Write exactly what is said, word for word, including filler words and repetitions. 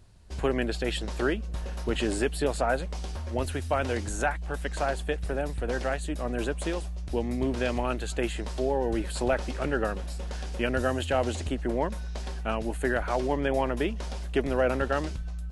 Put them into station three, which is zip seal sizing. Once we find the exact perfect size fit for them for their dry suit on their zip seals, we'll move them on to station four, where we select the undergarments. The undergarments' job is to keep you warm. Uh, we'll figure out how warm they want to be, give them the right undergarment,